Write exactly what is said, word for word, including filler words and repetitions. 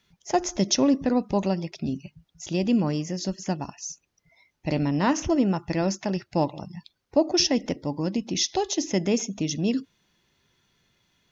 Sad ste čuli prvo poglavlje knjige. Slijedi moj izazov za vas. Prema naslovima preostalih poglavlja, pokušajte pogoditi što će se desiti Žmirku